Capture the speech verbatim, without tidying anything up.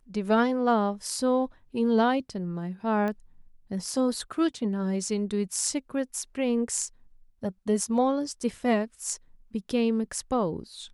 Divine love so enlightened my heart, and so scrutinized into its secret springs, that the smallest defects became exposed.